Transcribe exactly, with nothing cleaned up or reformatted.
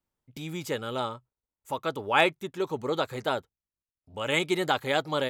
TV चॅनलां फकत वायट तितल्यो खबरो दाखयतात. बरेंय कितें दाखयात मरे.